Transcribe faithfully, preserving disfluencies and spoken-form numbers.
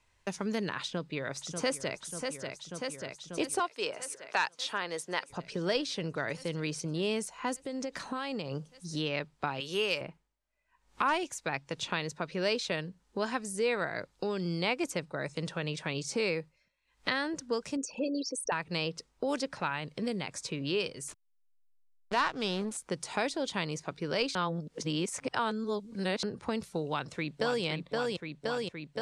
from the National Bureau of Statistics. Statistics. Statistics. It's obvious that China's net population growth in recent years has been declining year by year. I expect that China's population will have zero or negative growth in twenty twenty-two and will continue to stagnate or decline in the next two years. That means the total Chinese population on one point four one three billion, billion, billion, billion, billion.